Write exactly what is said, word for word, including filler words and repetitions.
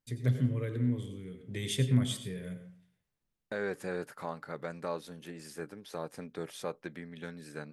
Gerçekten moralim bozuluyor. Dehşet maçtı ya. Evet evet kanka ben de az önce izledim. Zaten dört saatte bir milyon izlenmiş.